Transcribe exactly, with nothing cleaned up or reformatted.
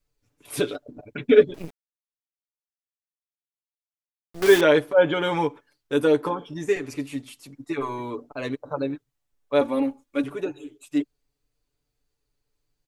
这是désolé, j'arrive pas à dire le mot. Attends, comment tu disais? Parce que tu tu t'imitais au, à la meilleure fin de la vie. Ouais, pardon. Bah, du coup, toi, tu tu t'es.